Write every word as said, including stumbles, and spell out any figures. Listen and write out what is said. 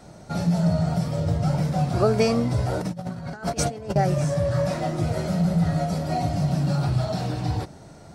Golden fish lily guys.